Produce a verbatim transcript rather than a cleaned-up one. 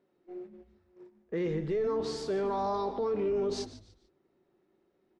اهدنا الصراط المستقيم